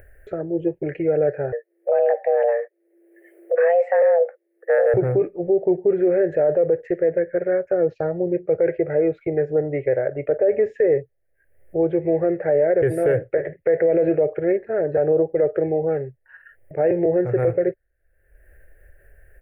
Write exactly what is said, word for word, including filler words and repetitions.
सामू जो फुल्की वाला था भाई साहब, कुकुर, वो कुकुर जो है ज्यादा बच्चे पैदा कर रहा था। सामू ने पकड़ के भाई उसकी नसबंदी करा दी। पता है किससे? वो जो मोहन था यार, अपना पेट, पेट वाला जो डॉक्टर नहीं था, जानवरों का डॉक्टर मोहन। भाई मोहन से पकड़